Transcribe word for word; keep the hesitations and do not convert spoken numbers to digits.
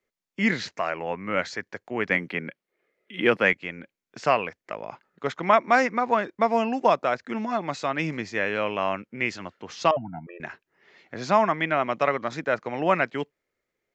irstailu on myös sitten kuitenkin jotenkin sallittavaa. Koska mä, mä, mä, voin, mä voin luvata, että kyllä maailmassa on ihmisiä, joilla on niin sanottu saunaminä. Ja se saunaminällä mä tarkoitan sitä, että kun mä luen näitä juttuja,